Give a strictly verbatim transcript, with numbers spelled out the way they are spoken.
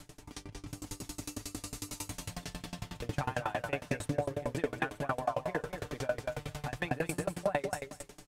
in China. I think there's more we can do, and that's why we're all here, because I think this is a place